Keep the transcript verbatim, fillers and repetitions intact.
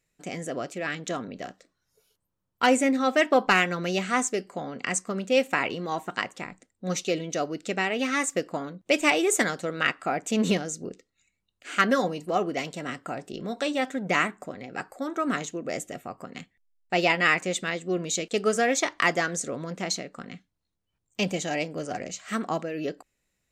انضباطی را انجام میداد. آیزنهاور با برنامه حذف کون از کمیته فرعی موافقت کرد. مشکل اونجا بود که برای حذف کون به تایید سناتور مککارتی نیاز بود. همه امیدوار بودن که مککارتی موقعیت رو درک کنه و کون رو مجبور به استعفا کنه، وگرنه ارتش مجبور میشه که گزارش ادمز رو منتشر کنه. انتشار این گزارش هم آبروی